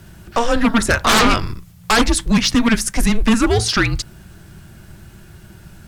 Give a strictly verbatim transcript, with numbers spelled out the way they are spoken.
A hundred percent. Um, I just wish they would have, because Invisible String